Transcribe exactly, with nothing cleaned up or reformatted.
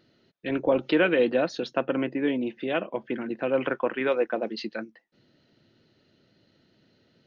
En cualquiera de ellas está permitido iniciar o finalizar el recorrido de cada visitante.